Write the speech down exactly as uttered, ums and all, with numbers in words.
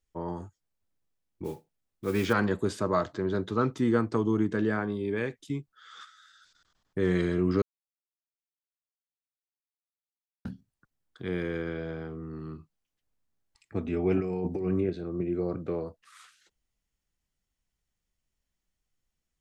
Oh, boh, da dieci anni a questa parte mi sento tanti cantautori italiani vecchi, e Lucio, ehm, oddio, quello bolognese non mi ricordo.